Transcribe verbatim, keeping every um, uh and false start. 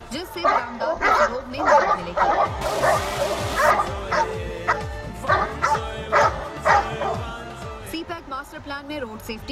जिससे तांडव रोकने में मदद मिलेगी। सी पैक मास्टर प्लान में रोड सेफ्टी